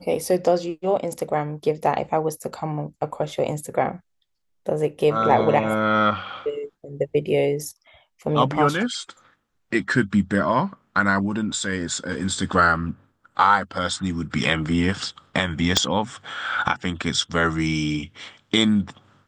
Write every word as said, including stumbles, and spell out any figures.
Okay, so does your Instagram give that if I was to come across your Instagram? Does it give like would I have Uh, to send the videos from I'll your be past? honest, it could be better, and I wouldn't say it's an Instagram I personally would be envious envious of. I think it's very in.